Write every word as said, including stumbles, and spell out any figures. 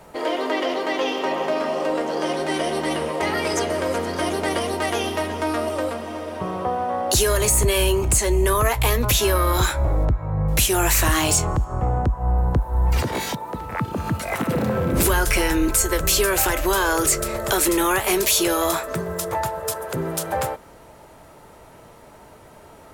You're listening to Nora En Pure, Purified. Welcome to the purified world of Nora En Pure.